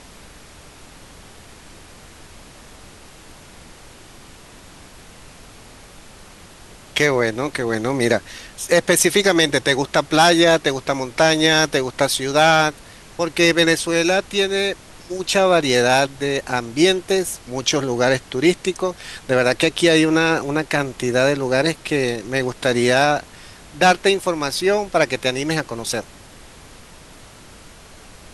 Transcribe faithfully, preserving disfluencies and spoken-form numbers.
Qué bueno, qué bueno. Mira, específicamente, ¿te gusta playa, te gusta montaña, te gusta ciudad? Porque Venezuela tiene mucha variedad de ambientes, muchos lugares turísticos. De verdad que aquí hay una, una cantidad de lugares que me gustaría darte información para que te animes a conocer.